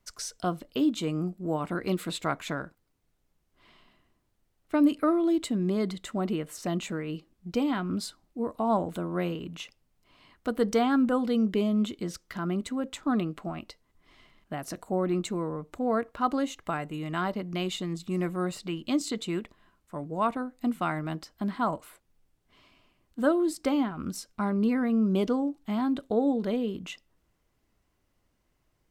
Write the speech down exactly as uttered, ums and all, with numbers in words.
of aging water infrastructure. From the early to mid-twentieth century, dams were all the rage. But the dam-building binge is coming to a turning point. That's according to a report published by the United Nations University Institute for Water, Environment, and Health. Those dams are nearing middle and old age.